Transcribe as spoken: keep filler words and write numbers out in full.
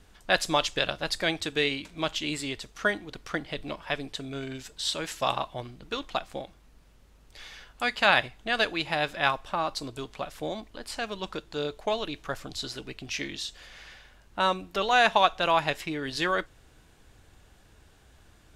That's much better. That's going to be much easier to print with the print head not having to move so far on the build platform. Okay, now that we have our parts on the build platform, let's have a look at the quality preferences that we can choose. Um, the layer height that I have here is zero.